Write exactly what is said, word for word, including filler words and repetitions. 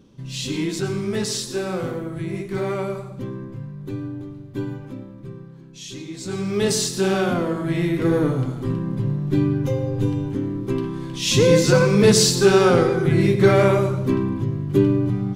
She's a mystery girl. She's a mystery girl. She's a mystery girl.